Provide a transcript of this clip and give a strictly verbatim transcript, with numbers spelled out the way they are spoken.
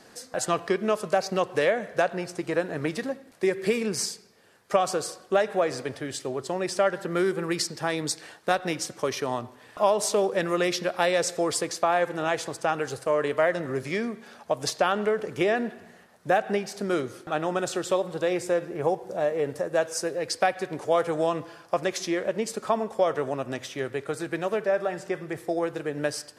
That's not good enough. If that's not there, that needs to get in immediately. The appeals process, likewise, has been too slow. It's only started to move in recent times. That needs to push on. Also, in relation to I S four sixty-five and the National Standards Authority of Ireland review of the standard, again, that needs to move. I know Minister Sullivan today said he hoped uh, in t- that's expected in quarter one of next year. It needs to come in quarter one of next year because there have been other deadlines given before that have been missed.